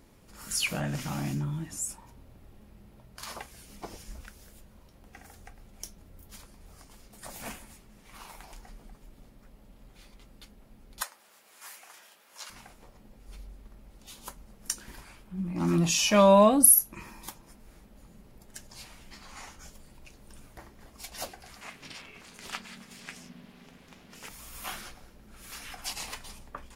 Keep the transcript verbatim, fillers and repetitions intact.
It's really very nice. On the shores,